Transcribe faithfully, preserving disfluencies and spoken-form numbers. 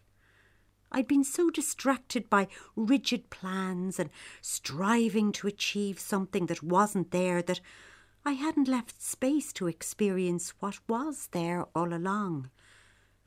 I'd been so distracted by rigid plans and striving to achieve something that wasn't there that I hadn't left space to experience what was there all along.